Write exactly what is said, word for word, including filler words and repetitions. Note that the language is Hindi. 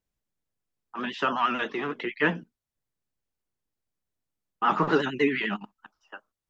हमेशा मान लेती हूँ, ठीक है। आंखों से अंधी भी हूँ, अच्छा।